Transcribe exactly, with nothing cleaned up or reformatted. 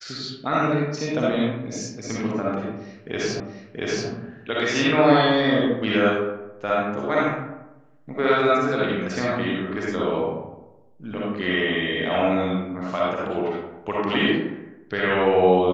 Sus- ándale, sí, también es, es importante eso, eso. Lo que sí no he cuidado tanto, bueno, no he cuidado tanto es la alimentación, que yo creo que es lo, lo que aún me falta por, por pulir, pero